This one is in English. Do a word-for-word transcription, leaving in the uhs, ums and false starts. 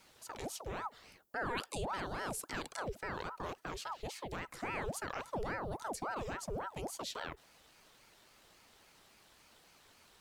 So it's already my list and over at black fashion history dot com so I can go with it too and have some more things to share.